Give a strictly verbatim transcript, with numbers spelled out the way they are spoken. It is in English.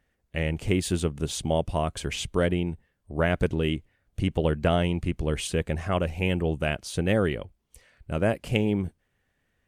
and cases of the smallpox are spreading rapidly. People are dying, people are sick, and how to handle that scenario. Now, that came